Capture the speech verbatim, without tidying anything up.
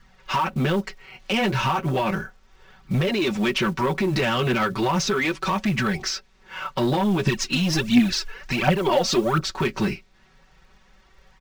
hot milk, and hot water, many of which are broken down in our glossary of coffee drinks. Along with its ease of use, the item also works quickly.